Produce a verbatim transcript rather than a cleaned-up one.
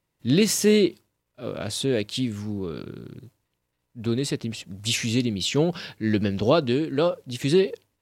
laissez euh, à ceux à qui vous euh, donnez cette émission, diffusez l'émission, le même droit de la diffuser